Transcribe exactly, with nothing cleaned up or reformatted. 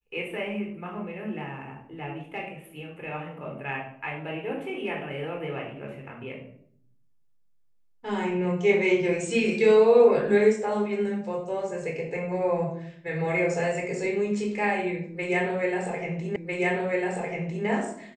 Esa es más o menos la, la vista que siempre vas a encontrar en Bariloche y alrededor de Bariloche también. Ay, no, qué bello. Y sí, yo lo he estado viendo en fotos desde que tengo memoria, o sea, desde que soy muy chica y veía novelas argentinas, veía novelas argentinas.